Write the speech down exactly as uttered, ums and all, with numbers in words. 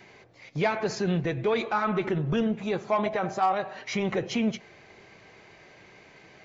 Iată, sunt de doi ani de când bântuie foametea în țară și încă cinci